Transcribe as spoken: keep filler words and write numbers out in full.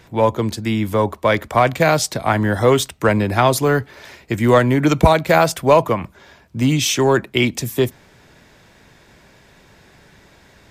Welcome to the Evoke Bike Podcast. I'm your host, Brendan Hausler. If you are new to the podcast, welcome. These short eight to fifteen